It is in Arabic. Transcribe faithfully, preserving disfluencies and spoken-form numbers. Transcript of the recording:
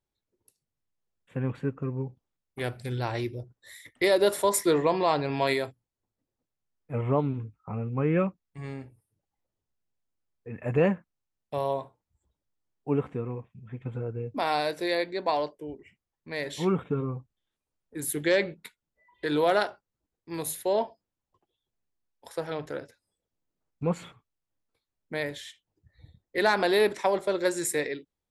ثاني أكسيد الكربون. يا ابن اللعيبة. ايه أداة فصل الرملة عن المية؟ الرمل عن المية. مم. الأداة. اه. قول اختيارات، في كذا أداة. ما تجيب على طول. قول ماشي. اختيارات. الزجاج، الورق، مصفاة. اختار حاجة من ثلاثة. مصر. ماشي. ايه العملية اللي بتحول فيها الغاز لسائل؟